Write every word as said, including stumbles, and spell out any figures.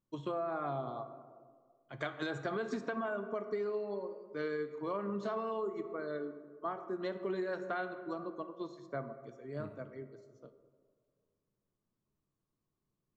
puso a, a cam- les cambió el sistema de un partido, de, jugaban un sábado y para el martes, miércoles ya estaban jugando con otro sistema, que se veían Mm. terribles. O sea,